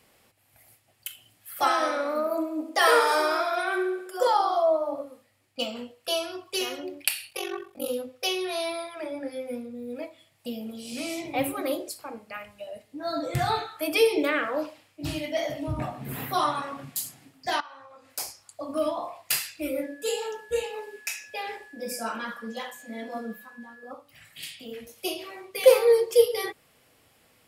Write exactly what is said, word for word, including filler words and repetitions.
Fandango. Everyone hates Fandango. No, they don't. They do now. We need a bit of more Fandango. This is like Michael Jackson more than Fandango.